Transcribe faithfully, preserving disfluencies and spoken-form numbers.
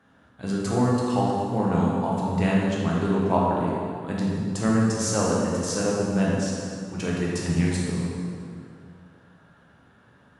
As a torrent called Horno often damaged my little property, I determined to sell it and to set up in Venice, which I did ten years ago.